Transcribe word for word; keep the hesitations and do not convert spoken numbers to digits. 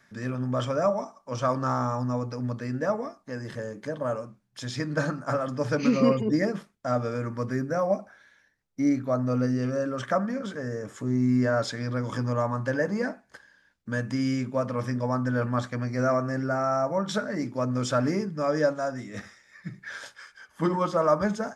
Me dieron un vaso de agua, o sea, una, una bote- un botellín de agua, que dije, qué raro, se sientan a las doce menos diez a beber un botellín de agua. Y cuando le llevé los cambios, eh, fui a seguir recogiendo la mantelería, metí cuatro o cinco manteles más que me quedaban en la bolsa y cuando salí no había nadie. Fuimos a la mesa